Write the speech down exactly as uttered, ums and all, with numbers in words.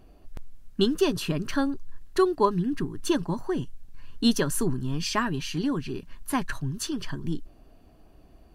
民建全称中国民主建国会，一九四五年十二月十六日在重庆成立。